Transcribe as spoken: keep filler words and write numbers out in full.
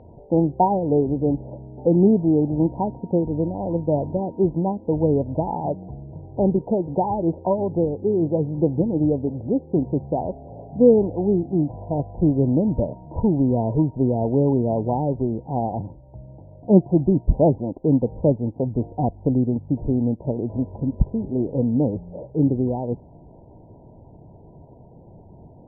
and violated and inebriated, intoxicated, and all of that. That is not the way of God. And because God is all there is as the divinity of existence itself, then we each have to remember who we are, whose we are, where we are, why we are, and to be present in the presence of this absolute and supreme intelligence, completely immersed in the reality